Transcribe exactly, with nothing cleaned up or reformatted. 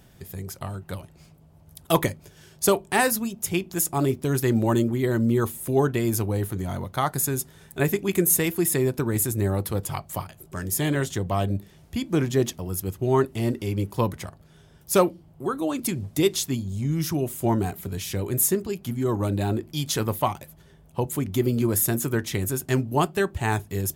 Things are going. Okay, so as we tape this on a Thursday morning, we are a mere four days away from the Iowa caucuses, and I think we can safely say that the race is narrowed to a top five: Bernie Sanders, Joe Biden, Pete Buttigieg, Elizabeth Warren, and Amy Klobuchar. So we're going to ditch the usual format for this show and simply give you a rundown of each of the five, hopefully giving you a sense of their chances and what their path is